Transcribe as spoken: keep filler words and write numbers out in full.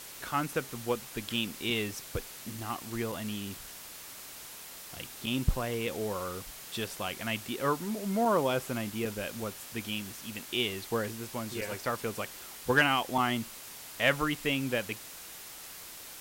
concept of what the game is, but not real any like gameplay or just like an idea, or more or less an idea that what the game is, even is. Whereas this one's just yeah. like Starfield's like, we're gonna outline everything that the